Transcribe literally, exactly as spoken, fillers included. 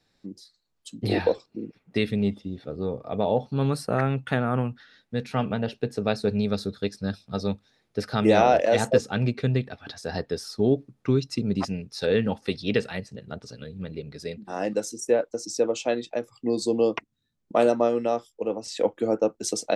zu Ja, beobachten. definitiv. Also, aber auch, man muss sagen, keine Ahnung, mit Trump an der Spitze weißt du halt nie, was du kriegst, ne? Also, das kam ja Ja, auch. er Er ist hat halt, das angekündigt, aber dass er halt das so durchzieht mit diesen Zöllen, auch für jedes einzelne Land, das habe ich noch nie in meinem Leben gesehen. nein, das ist ja, das ist ja wahrscheinlich einfach nur so eine, meiner Meinung nach, oder was ich auch gehört habe, ist das